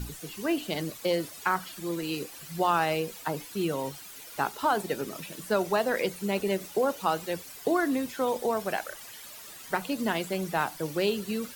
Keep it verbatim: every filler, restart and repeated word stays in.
the situation is actually why I feel that positive emotion. So whether it's negative or positive or neutral or whatever, recognizing that the way you